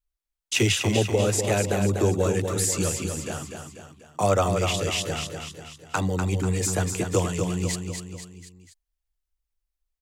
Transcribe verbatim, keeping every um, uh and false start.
چشمامو باز کردم و دوباره تو سیاهی بودم. آرامش داشتم، اما میدونستم که دائمی نیست.